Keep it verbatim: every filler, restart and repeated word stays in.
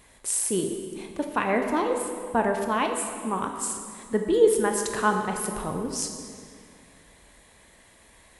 C. The fireflies, butterflies, moths. The bees must come, I suppose.